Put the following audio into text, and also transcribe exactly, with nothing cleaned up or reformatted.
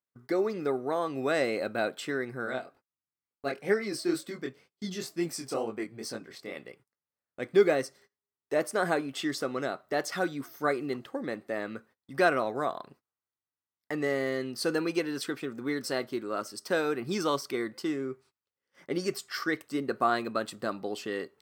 going the wrong way about cheering her up. Like, Harry is so stupid, he just thinks it's all a big misunderstanding. Like, no guys, that's not how you cheer someone up. That's how you frighten and torment them. You got it all wrong. And then, so then we get a description of the weird sad kid who lost his toad, and he's all scared too. And he gets tricked into buying a bunch of dumb bullshit.